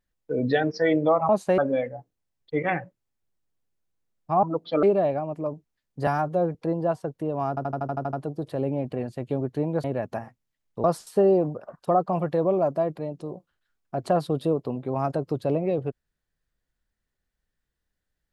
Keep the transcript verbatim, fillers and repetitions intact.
तो उज्जैन से इंदौर हाँ सही। आ जाएगा। ठीक है, हाँ हम लोग चल। सही रहेगा मतलब, जहाँ तक ट्रेन जा सकती है वहां तक तो चलेंगे ट्रेन से, क्योंकि ट्रेन का सही रहता है। तो बस से थोड़ा कंफर्टेबल रहता है ट्रेन तो। अच्छा सोचे हो तुम कि वहां तक तो चलेंगे फिर।